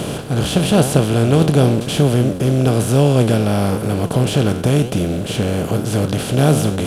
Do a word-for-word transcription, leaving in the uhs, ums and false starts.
אני חושב שהסבלנות גם, שוב, אם, אם נחזור רגע למקום של הדייטים, שזה עוד לפני הזוגיות,